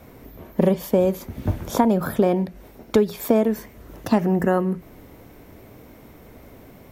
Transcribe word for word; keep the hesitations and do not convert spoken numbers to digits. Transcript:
Ruffydd, Llanuwchlyn, Dwyffurf, Cefngrwm.